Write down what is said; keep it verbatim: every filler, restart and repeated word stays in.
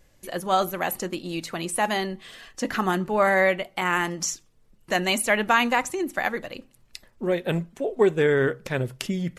as well as the rest of the E U twenty-seven, to come on board. And then they started buying vaccines for everybody. Right. And what were their kind of key